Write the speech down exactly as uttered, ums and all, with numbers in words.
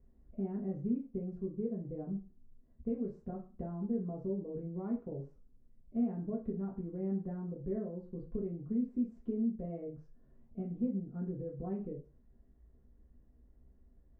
and as these things were given them, they were stuffed down their muzzle-loading rifles, and what could not be rammed down the barrels was put in greasy skin bags and hidden under their blankets.